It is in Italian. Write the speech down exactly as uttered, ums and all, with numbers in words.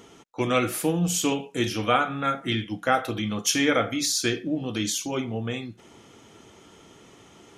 Con Alfonso e Giovanna il ducato di Nocera visse uno dei suoi momenti